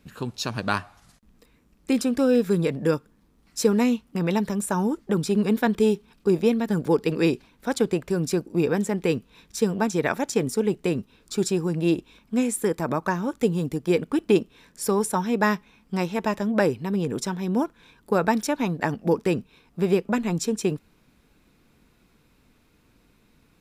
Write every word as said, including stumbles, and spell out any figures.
không trăm hai mươi ba. Tin chúng tôi vừa nhận được, chiều nay ngày mười lăm tháng sáu, đồng chí Nguyễn Văn Thi, Ủy viên Ban Thường vụ Tỉnh ủy, Phó Chủ tịch Thường trực Ủy ban nhân dân tỉnh, Trưởng Ban Chỉ đạo Phát triển Du lịch tỉnh chủ trì hội nghị nghe dự thảo báo cáo tình hình thực hiện quyết định số sáu trăm hai mươi ba ngày hai mươi ba tháng bảy năm hai nghìn không trăm hai mươi mốt của Ban Chấp hành Đảng bộ tỉnh về việc ban hành chương trình